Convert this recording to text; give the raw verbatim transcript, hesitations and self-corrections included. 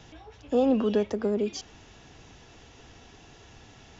я не буду это говорить